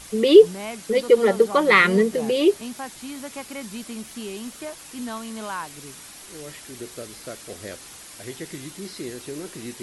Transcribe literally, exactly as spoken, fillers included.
Biết, nói chung là tôi có làm nên tôi biết. Enfatiza que acredita em ciência e não em milagre. Eu acho que o deputado está correto. A gente acredita em ciência, eu não acredito